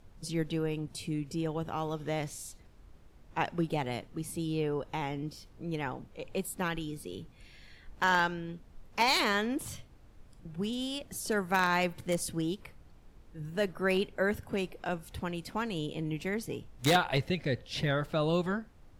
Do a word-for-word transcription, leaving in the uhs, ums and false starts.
you're doing to deal with all of this. Uh, we get it. We see you, and you know it, it's not easy. Um, and we survived this week the great earthquake of twenty twenty in New Jersey. Yeah, I think a chair fell over.